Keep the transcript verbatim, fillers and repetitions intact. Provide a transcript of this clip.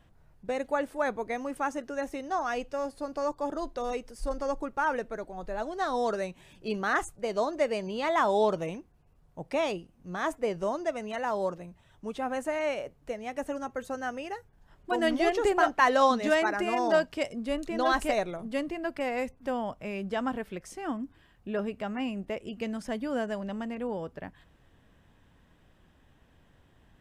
ver cuál fue, porque es muy fácil tú decir, no, ahí todos son todos corruptos, ahí son todos culpables, pero cuando te dan una orden, y más de dónde venía la orden, ok, más de dónde venía la orden, muchas veces tenía que ser una persona, mira, bueno, con yo muchos entiendo, pantalones yo para entiendo no, que, yo entiendo no que, hacerlo. Yo entiendo que esto eh, llama reflexión, lógicamente, y que nos ayuda de una manera u otra.